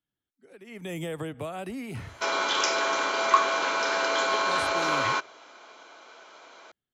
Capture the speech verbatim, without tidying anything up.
Good evening, everybody.